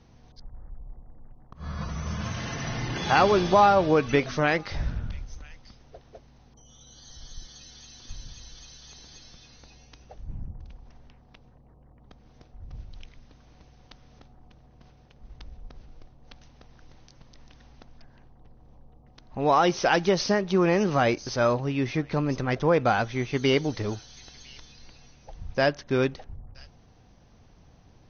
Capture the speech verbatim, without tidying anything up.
That was Wildwood, Big Frank. Well, I, I just sent you an invite, so you should come into my toy box. You should be able to. That's good.